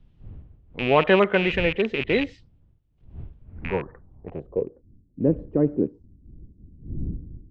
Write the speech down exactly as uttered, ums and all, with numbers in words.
Whatever condition it is, it is gold. It is gold. That's choiceless.